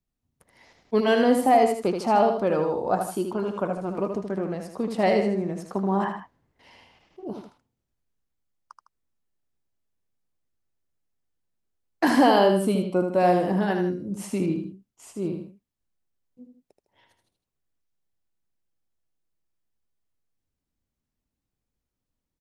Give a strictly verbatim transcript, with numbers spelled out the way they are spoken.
Uno no está despechado, pero así con el corazón roto, pero uno escucha eso y uno es como, ah, ah, sí, total, ajá, sí, sí.